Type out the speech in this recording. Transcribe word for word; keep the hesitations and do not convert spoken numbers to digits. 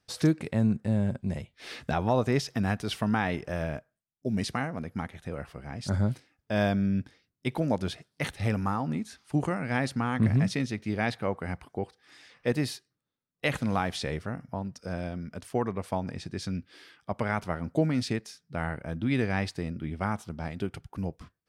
stuk en uh, nee. Nou, wat het is, en het is voor mij uh, onmisbaar, want ik maak echt heel erg veel rijst. Uh-huh. Um, ik kon dat dus echt helemaal niet vroeger, rijst maken. Mm-hmm. En sinds ik die rijstkoker heb gekocht, het is echt een lifesaver. Want um, het voordeel daarvan is, het is een apparaat waar een kom in zit. Daar uh, doe je de rijst in, doe je water erbij en drukt op een knop.